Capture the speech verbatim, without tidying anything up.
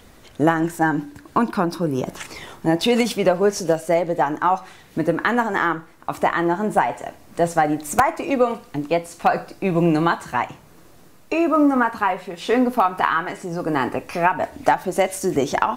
Langsam und kontrolliert. Und natürlich wiederholst du dasselbe dann auch mit dem anderen Arm auf der anderen Seite. Das war die zweite Übung und jetzt folgt Übung Nummer drei. Übung Nummer drei für schön geformte Arme ist die sogenannte Krabbe. Dafür setzt du dich auf